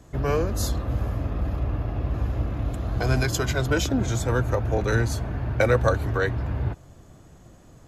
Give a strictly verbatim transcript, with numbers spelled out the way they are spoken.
modes. And then next to our transmission, we just have our cup holders and our parking brake.